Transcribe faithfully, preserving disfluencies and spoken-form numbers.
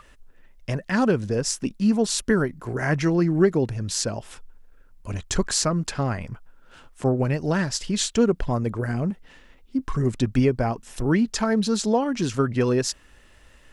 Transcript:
And out of this the evil spirit gradually wriggled himself. But it took some time, for when at last he stood upon the ground, he proved to be about three times as large as Virgilius,